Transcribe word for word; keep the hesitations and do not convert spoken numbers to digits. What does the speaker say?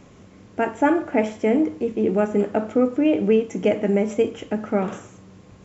but some questioned if it was an appropriate way to get the message across